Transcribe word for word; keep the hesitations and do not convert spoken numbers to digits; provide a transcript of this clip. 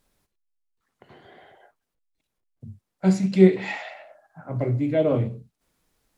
Así que, a practicar hoy.